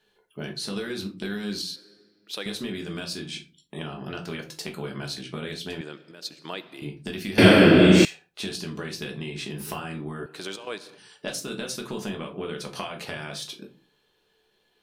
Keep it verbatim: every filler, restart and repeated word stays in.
Right. So there is, there is, so I guess maybe the message, you know, not that we have to take away a message, but I guess maybe the message might be that if you have a niche, just embrace that niche and find where, because there's always, that's the, that's the cool thing about whether it's a podcast,